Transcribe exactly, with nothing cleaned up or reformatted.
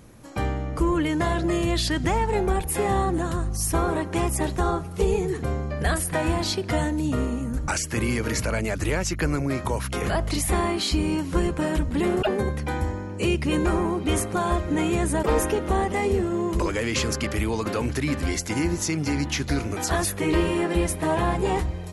Кулинарные шедевры Мартиана, сорок пять сортов вин, настоящий камин. Астерия в ресторане Адриатика на Маяковке. Потрясающий выбор блюд, и к вину бесплатные закуски подают. Благовещенский переулок, дом три, двести девять, семьдесят девять четырнадцать. Астерия в ресторане